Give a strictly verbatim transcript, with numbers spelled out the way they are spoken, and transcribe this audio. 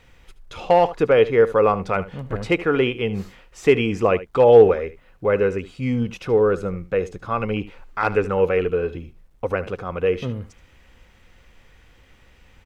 talked about here for a long time, mm-hmm. particularly in cities like Galway, where there's a huge tourism-based economy and there's no availability of rental accommodation. Mm.